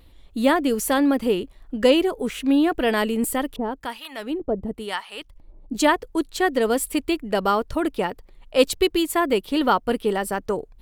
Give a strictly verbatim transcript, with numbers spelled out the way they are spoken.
या दिवसांमध्ये गैर ऊष्मीय प्रणालींसारख्या काही नवीन पद्धती आहेत, ज्यात उच्च द्रवस्थितिक दबाव थोडक्यात एचपीपीचा देखील वापर केला जातो.